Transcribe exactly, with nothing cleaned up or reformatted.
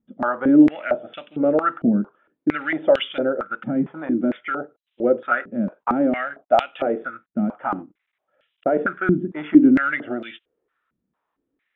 are available as a supplemental report in the Resource Center of the Tyson Investor website at I R dot tyson dot com. Tyson Foods issued an earnings release